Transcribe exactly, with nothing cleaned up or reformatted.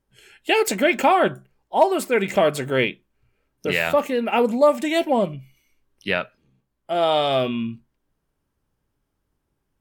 Yeah, it's a great card. All those thirty cards are great. They're yeah. fucking... I would love to get one. Yep. Um...